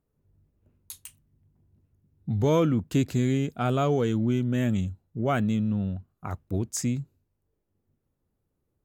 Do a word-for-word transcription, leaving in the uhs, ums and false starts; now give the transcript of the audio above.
Bọ́ọ̀lù kékeré aláwọ̀ ewé mẹ́rin wà nínú àpótí.